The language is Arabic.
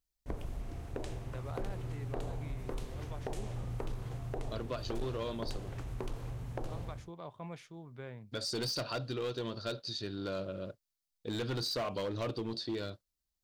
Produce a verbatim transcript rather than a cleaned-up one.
ده بقالها قد ايه؟ بقالها يجي اربع شهور. اربع شهور اه مثلا. اربع شهور او خمس شهور باين. بس لسه لحد دلوقتي ما دخلتش ال- الليفل الصعبة والهارد مود فيها.